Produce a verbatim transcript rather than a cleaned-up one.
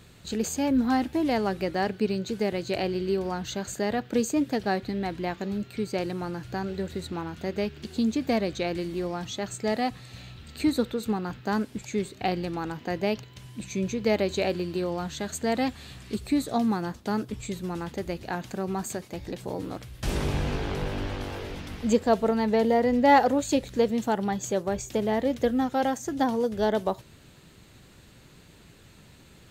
Məclisə müharibə ilə əlaqədar birinci dərəcə əlilliyi olan şəxslərə prezident təqaüdün məbləğinin iki yüz əlli manatdan dörd yüz manatadək, ikinci dərəcə əlilliyi olan şəxslərə iki yüz otuz manatdan üç yüz əlli manatadək, üçüncü dərəcə əlilliyi olan şəxslərə iki yüz on manatdan üç yüz manatadək artırılması təklif olunur. Dekabrın əvvəllərində Rusiya kütləvi informasiya vasitələri dırnaqarası Dağlıq Qarabağ